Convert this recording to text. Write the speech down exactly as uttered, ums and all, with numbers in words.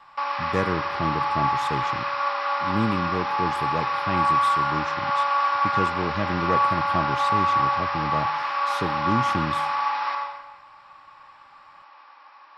better kind of conversation, leaning more towards the right kinds of solutions, because we're having the right kind of conversation. We're talking about solutions